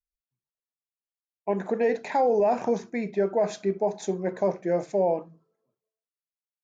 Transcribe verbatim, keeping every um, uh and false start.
Ond gwneud cawlach wrth beidio gwasgu botwm recordio'r ffôn.